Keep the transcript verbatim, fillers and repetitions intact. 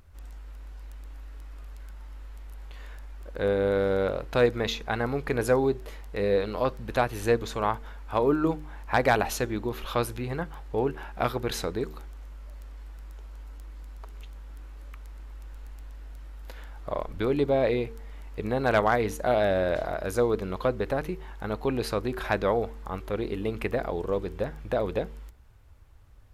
آه طيب ماشي، انا ممكن ازود آه النقاط بتاعتي ازاي بسرعة؟ هقول له هاجي على حسابي جوه في الخاص بي هنا واقول اخبر صديق. اه بيقول لي بقى ايه؟ ان انا لو عايز ازود النقاط بتاعتي، انا كل صديق هدعوه عن طريق اللينك ده او الرابط ده ده او ده.